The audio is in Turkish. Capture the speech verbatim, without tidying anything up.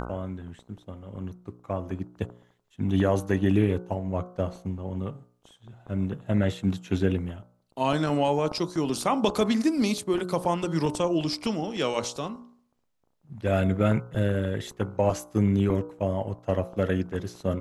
falan demiştim. Sonra unuttuk, kaldı gitti. Şimdi yaz da geliyor ya, tam vakti aslında, onu hem de hemen şimdi çözelim ya. Aynen, vallahi çok iyi olur. Sen bakabildin mi hiç, böyle kafanda bir rota oluştu mu yavaştan? Yani ben eee, işte Boston, New York falan o taraflara gideriz sonra.